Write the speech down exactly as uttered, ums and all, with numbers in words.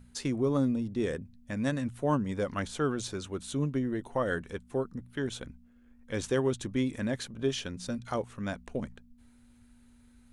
He willingly did, and then informed me that my services would soon be required at Fort McPherson, as there was to be an expedition sent out from that point.